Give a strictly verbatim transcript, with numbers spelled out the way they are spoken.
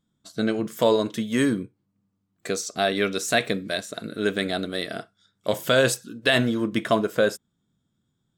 then it would fall onto you, because uh, you're the second best living animator. Or first, then you would become the first.